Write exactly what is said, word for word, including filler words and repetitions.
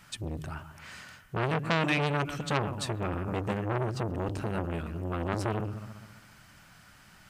줍니다. 만약 그 은행이나 투자업체가 믿을 만하지 못하다면 많은 사람